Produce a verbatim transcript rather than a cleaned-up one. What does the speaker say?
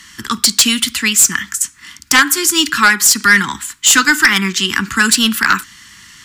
with up to two to three snacks. Dancers need carbs to burn off, sugar for energy and protein for after.